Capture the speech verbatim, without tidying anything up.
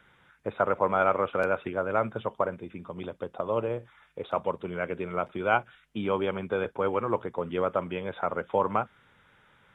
esa reforma de la Rosaleda siga adelante, esos cuarenta y cinco mil espectadores, esa oportunidad que tiene la ciudad y obviamente después, bueno, lo que conlleva también esa reforma